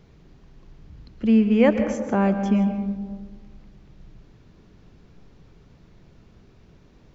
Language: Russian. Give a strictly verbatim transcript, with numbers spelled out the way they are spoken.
привет кстати